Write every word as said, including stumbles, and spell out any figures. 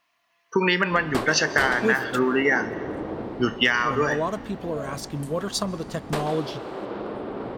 พรุ่งนี้มันวันหยุดราชการนะรู้หรือยังหยุดยาวด้วย A lot of people are asking what are some of the technology